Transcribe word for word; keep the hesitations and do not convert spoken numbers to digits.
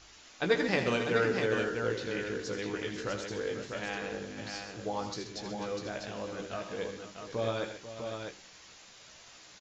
And they can handle it. They're, they're, they're teenagers, so they were interested and wanted to know that element of it. But, but